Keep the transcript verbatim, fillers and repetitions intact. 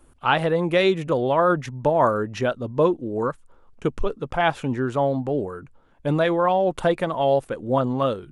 I had engaged a large barge at the boat wharf to put the passengers on board, and they were all taken off at one load.